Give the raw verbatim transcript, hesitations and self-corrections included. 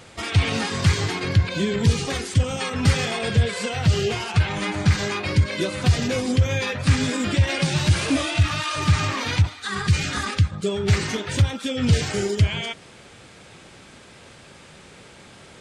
You will find somewhere there's a light. You'll find a way to get a smile. Don't waste your time to look around.